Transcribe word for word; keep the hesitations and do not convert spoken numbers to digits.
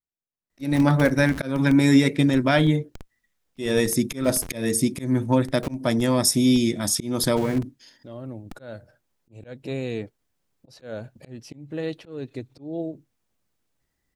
Tiene más verdad el calor del mediodía que en el valle, que a decir que, las, que a decir que es mejor estar acompañado así, así no sea bueno. No, nunca. Mira que, o sea, el simple hecho de que tú